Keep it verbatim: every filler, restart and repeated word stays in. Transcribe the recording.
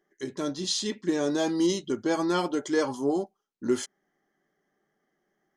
est un disciple et un ami de Bernard de Clairvaux, le